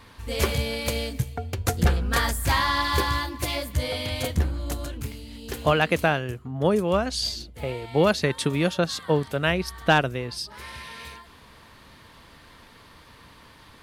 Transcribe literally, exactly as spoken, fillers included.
Ola, que tal? Moi boas, eh, boas e chuviosas outonais tardes.